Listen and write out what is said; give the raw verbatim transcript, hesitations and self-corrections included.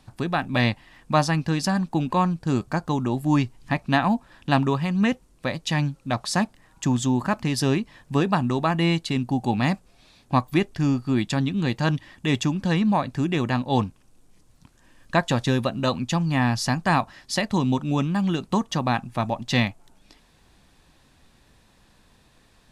với bạn bè và dành thời gian cùng con thử các câu đố vui, hack não, làm đồ handmade, vẽ tranh, đọc sách, chu du khắp thế giới với bản đồ ba D trên Google Maps, hoặc viết thư gửi cho những người thân để chúng thấy mọi thứ đều đang ổn. Các trò chơi vận động trong nhà sáng tạo sẽ thổi một nguồn năng lượng tốt cho bạn và bọn trẻ.